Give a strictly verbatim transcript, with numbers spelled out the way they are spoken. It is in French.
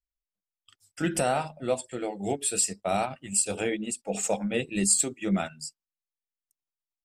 Plus tard, lorsque leur groupe se sépare, ils se réunissent pour former les Subhumans.